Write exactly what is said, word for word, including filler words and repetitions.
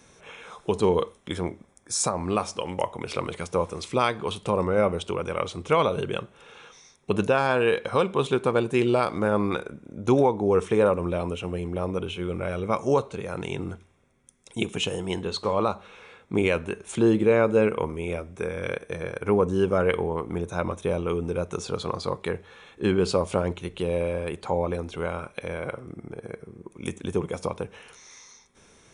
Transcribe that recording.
Och då liksom samlas de bakom Islamiska statens flagg och så tar de över stora delar av centrala Libyen. Och det där höll på att sluta väldigt illa, men då går flera av de länder som var inblandade tjugohundraelva återigen in, i och för sig i mindre skala, med flygräder och med eh, rådgivare och militärmateriel och underrättelser och sådana saker. U S A, Frankrike, Italien tror jag, eh, lite, lite olika stater.